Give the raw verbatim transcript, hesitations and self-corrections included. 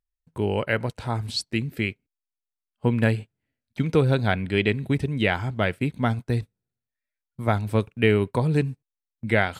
của Epoch Times tiếng Việt. Hôm nay, chúng tôi hân hạnh gửi đến quý thính giả bài viết mang tên Vạn vật đều có linh, gà